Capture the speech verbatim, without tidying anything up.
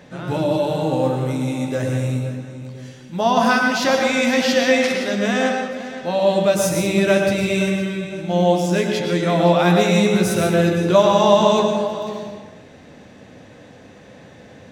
بار میدهیم. ما هم شبیه شیخ نمه با بصیرتیم، ما ذکر یا علی به سر دار